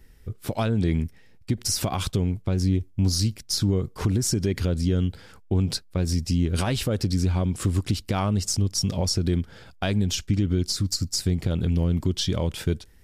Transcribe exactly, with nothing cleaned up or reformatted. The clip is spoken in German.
Vor allen Dingen gibt es Verachtung, weil sie Musik zur Kulisse degradieren und weil sie die Reichweite, die sie haben, für wirklich gar nichts nutzen, außer dem eigenen Spiegelbild zuzuzwinkern im neuen Gucci-Outfit.